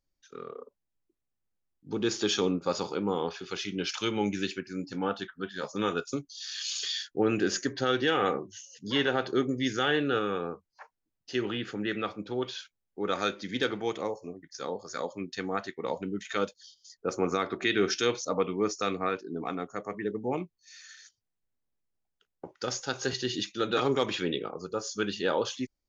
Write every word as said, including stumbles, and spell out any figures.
äh, buddhistische und was auch immer für verschiedene Strömungen, die sich mit diesen Thematik wirklich auseinandersetzen. Und es gibt halt, ja, jeder hat irgendwie seine Theorie vom Leben nach dem Tod oder halt die Wiedergeburt auch, ne, gibt's ja auch, ist ja auch eine Thematik oder auch eine Möglichkeit, dass man sagt, okay, du stirbst, aber du wirst dann halt in einem anderen Körper wiedergeboren. Ob das tatsächlich, ich daran glaube ich weniger. Also das würde ich eher ausschließen.